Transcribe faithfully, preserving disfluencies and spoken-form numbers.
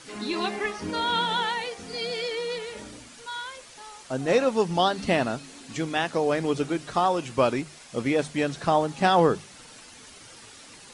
You are precisely my... A native of Montana, Jim McElwain was a good college buddy of E S P N's Colin Cowherd.